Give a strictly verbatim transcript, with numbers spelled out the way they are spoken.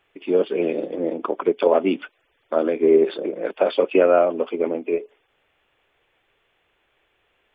eh, en concreto Adif, ¿vale? Que es, está asociada lógicamente